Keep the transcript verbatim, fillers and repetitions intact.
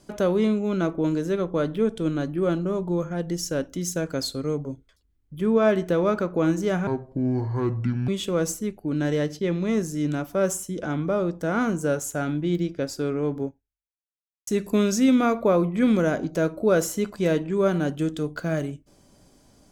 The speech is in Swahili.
hata wingu na kuongezeka kwa joto na jua ndogo hadi saa tisa kasorobo. Jua litawaka kuanzia hapo hadi mwisho wa siku na liachie mwezi nafasi ambao utaanza saa mbili kasorobo. Siku nzima kwa ujumla itakuwa siku ya jua na joto kali.